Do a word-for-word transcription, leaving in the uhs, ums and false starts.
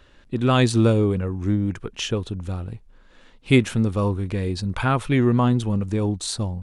It lies low in a rude but sheltered valley, hid from the vulgar gaze, and powerfully reminds one of the old song,